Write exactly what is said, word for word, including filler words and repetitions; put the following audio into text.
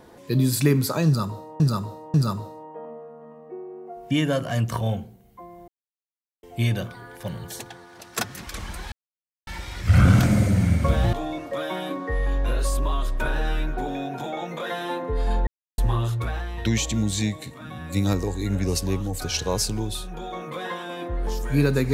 Denn dieses Leben ist einsam, einsam, einsam. Jeder hat einen Traum. Jeder von uns. Durch die Musik ging halt auch irgendwie das Leben auf der Straße los. Jeder, der